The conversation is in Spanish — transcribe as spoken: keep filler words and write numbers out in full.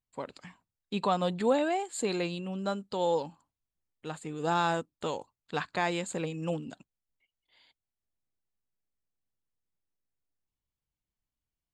fuerte. Y cuando llueve, se le inundan todo, la ciudad, todo, las calles se le inundan.